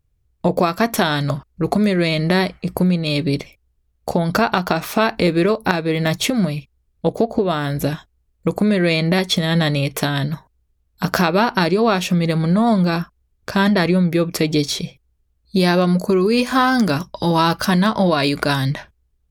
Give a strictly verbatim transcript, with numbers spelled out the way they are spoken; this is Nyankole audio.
okwa kataano rukumi rwenda ikumi n'ebiri. Konka akafa ebiro abiri na kimwe okwokubanza rukumi rwenda kinaana n'etaano. Akaba ari owashomire munonga kandi ari omu by'obutegyeki. Yaba mukuru w'ihanga owa kana owa Uganda.